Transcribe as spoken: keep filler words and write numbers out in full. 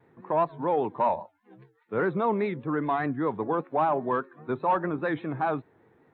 across roll call. There is no need to remind you of the worthwhile work this organization has